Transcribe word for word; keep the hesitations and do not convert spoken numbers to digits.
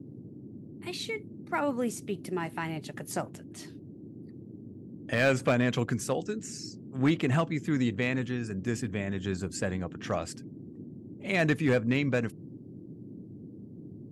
I should probably speak to my financial consultant. As financial consultants, we can help you through the advantages and disadvantages of setting up a trust. And if you have name benefit